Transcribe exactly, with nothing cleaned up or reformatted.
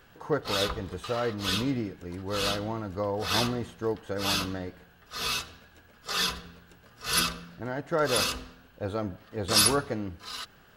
quick like and deciding immediately where I want to go, how many strokes I want to make. And I try to, as I'm, as I'm working